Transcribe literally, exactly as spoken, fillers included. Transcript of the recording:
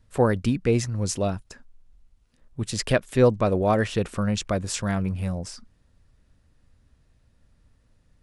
for a deep basin was left, which is kept filled by the watershed furnished by the surrounding hills.